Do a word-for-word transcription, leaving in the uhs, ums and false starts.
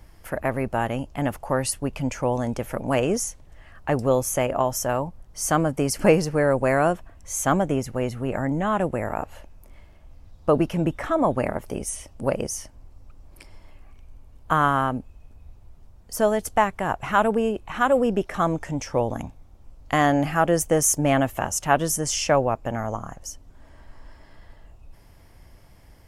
for everybody. And of course, we control in different ways. I will say also, some of these ways we're aware of, some of these ways we are not aware of. But we can become aware of these ways. Um, so let's back up. How do we, how do we become controlling? And how does this manifest? How does this show up in our lives?